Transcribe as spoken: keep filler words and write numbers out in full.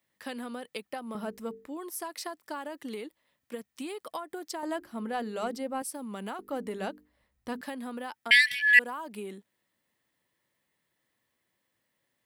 जखन हमर एकटा महत्वपूर्ण साक्षात्कारक लेल प्रत्येक ऑटो चालक हमरा लऽ जेबासँ मना कऽ देलक तखन हमरा आँखि भरा गेल।